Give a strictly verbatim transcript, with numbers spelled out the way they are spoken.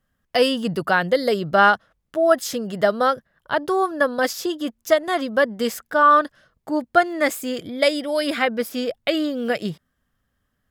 ꯑꯩꯒꯤ ꯗꯨꯀꯥꯟꯗ ꯂꯩꯕ ꯄꯣꯠꯁꯤꯡꯒꯤꯗꯃꯛ ꯑꯗꯣꯝꯅ ꯃꯁꯤꯒꯤ ꯆꯠꯅꯔꯤꯕ ꯗꯤꯁꯀꯥꯎꯟꯠ ꯀꯨꯄꯟ ꯑꯁꯤ ꯂꯩꯔꯣꯏ ꯍꯥꯏꯕꯁꯤ ꯑꯩ ꯉꯛꯏ꯫